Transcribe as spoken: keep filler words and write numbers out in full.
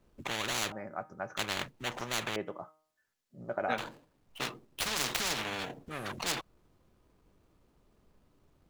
いつもラーメン、あとなんですかね、もつ鍋とか。だから、そう、ちょうど今日も、うん、